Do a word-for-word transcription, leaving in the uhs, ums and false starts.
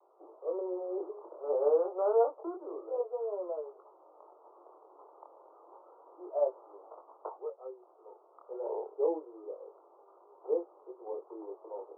I mean, there's nothing else to do. She asked me, what are you smoking? And I showed you that this is what we were smoking.